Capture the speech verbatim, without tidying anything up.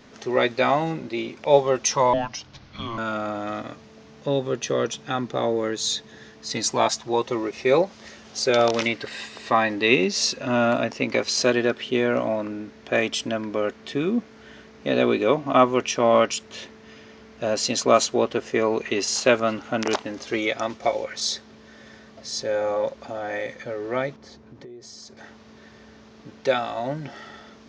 to write down the overcharged uh, overcharged amp hours since last water refill. So we need to find this. uh, I think I've set it up here on page number two. Yeah, there we go. Overcharged uh, since last water fill is seven hundred three amp hours. So I write this down